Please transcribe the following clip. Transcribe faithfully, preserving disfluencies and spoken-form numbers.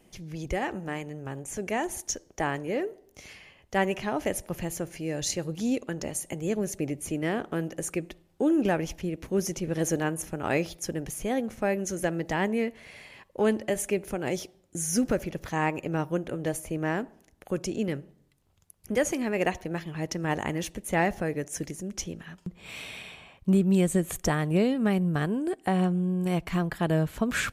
wieder meinen Mann zu Gast, Daniel. Daniel Kauf ist Professor für Chirurgie und er ist Ernährungsmediziner und es gibt unglaublich viel positive Resonanz von euch zu den bisherigen Folgen zusammen mit Daniel und es gibt von euch super viele Fragen immer rund um das Thema Proteine. Und deswegen haben wir gedacht, wir machen heute mal eine Spezialfolge zu diesem Thema. Neben mir sitzt Daniel, mein Mann. Ähm, er kam gerade vom Sport.